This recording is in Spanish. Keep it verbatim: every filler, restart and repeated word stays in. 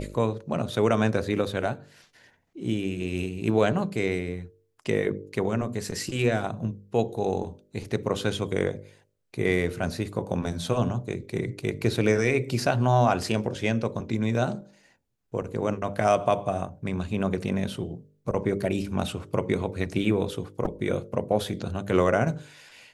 Bueno, seguramente así lo será. Y, y bueno, que, que, que bueno que se siga un poco este proceso que, que Francisco comenzó, ¿no? Que, que, que, que se le dé quizás no al cien por ciento continuidad, porque bueno, cada papa me imagino que tiene su propio carisma, sus propios objetivos, sus propios propósitos, ¿no? que lograr,